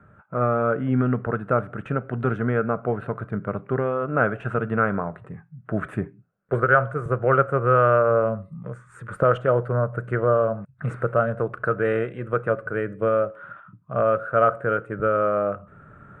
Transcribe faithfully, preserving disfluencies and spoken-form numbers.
а, и именно поради тази причина поддържаме една по-висока температура, най-вече заради най-малките пловци. Поздравявам те за волята да си поставяш тялото на такива изпитанията, откъде идва тя, откъде идва а, характерът и да